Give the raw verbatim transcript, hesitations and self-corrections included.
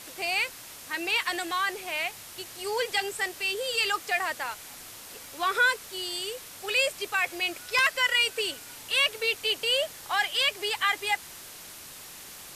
थे, हमें अनुमान है कि किऊल जंक्शन पे ही ये लोग चढ़ा था। वहाँ की पुलिस डिपार्टमेंट क्या कर रही थी? एक भी टीटी और एक भी आरपीएफ